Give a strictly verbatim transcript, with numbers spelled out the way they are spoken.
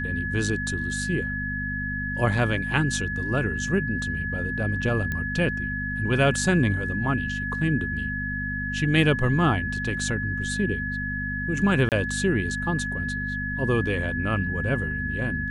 any visit to Lucia, or having answered the letters written to me by the damigella Marchetti, and without sending her the money she claimed of me, she made up her mind to take certain proceedings, which might have had serious consequences, although they had none whatever in the end.